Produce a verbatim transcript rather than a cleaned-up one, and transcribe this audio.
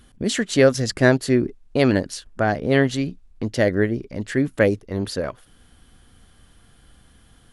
Mister Childs has come to eminence by energy, integrity, and true faith in himself.